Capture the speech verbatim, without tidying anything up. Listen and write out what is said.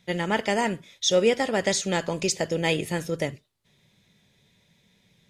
hamarkadan Sobietar Batasuna konkistatu nahi izan zuten.